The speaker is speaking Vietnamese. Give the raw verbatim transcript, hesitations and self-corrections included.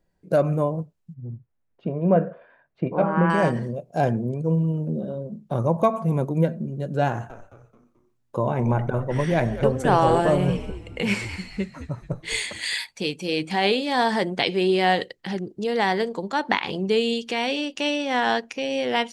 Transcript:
Tâm thôi. Ừ. Chỉ nhưng mà chỉ up mấy cái Wow. ảnh ảnh không ờ, ở góc góc thì mà cũng nhận nhận ra, có ảnh mặt đâu, có mấy cái ảnh không Đúng sân khấu rồi. không. thì thì thấy ờ, hình tại vì ờ, hình như là Linh cũng có bạn đi cái cái ờ, cái live